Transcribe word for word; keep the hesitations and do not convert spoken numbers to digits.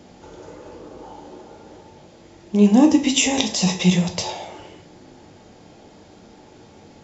не надо печалиться вперед